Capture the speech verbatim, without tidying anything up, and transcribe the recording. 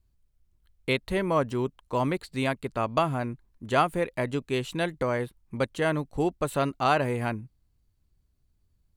ਇੱਥੇ ਮੌਜੂਦ ਕਾਮਿਕਸ ਦੀਆਂ ਕਿਤਾਬਾਂ ਹਨ ਜਾਂ ਫਿਰ ਐਜੂਕੇਸ਼ਨਲ ਟੌਇਜ਼ ਬੱਚਿਆਂ ਨੂੰ ਖੂਬ ਪਸੰਦ ਆ ਰਹੇ ਹਨ।